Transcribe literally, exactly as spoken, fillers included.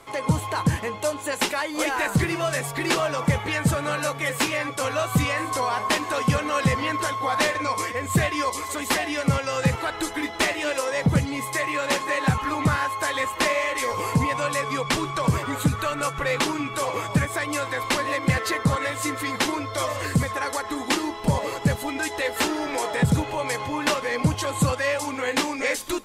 te gusta, entonces calla. Hoy te escribo, describo lo que pienso, no lo que siento. Lo siento, atento, yo no le miento al cuaderno. En serio, soy serio, no lo dejo a tu criterio. Lo dejo en misterio, desde la pluma hasta el estéreo. Miedo le dio puto, insulto no pregunto. Tres años después le me haché con él sin fin juntos. Me trago a tu grupo, te fundo y te fumo. Te escupo, me pulo de muchos o de uno en uno. Es tu